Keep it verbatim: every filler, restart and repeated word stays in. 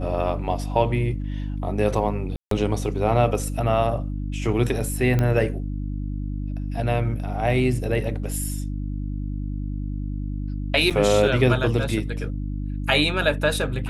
مع اصحابي. عندنا طبعا الدنجن ماستر بتاعنا، بس انا شغلتي الاساسيه ان انا اضايقه. انا م- عايز اضايقك بس. حقيقي مش فدي ما كانت بالدر لعبتهاش قبل جيت. كده. حقيقي ما لعبتهاش قبل